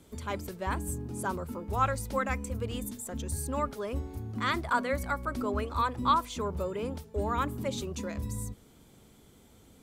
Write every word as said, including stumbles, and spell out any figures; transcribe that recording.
types of vests. Some are for water sport activities such as snorkeling, and others are for going on offshore boating or on fishing trips.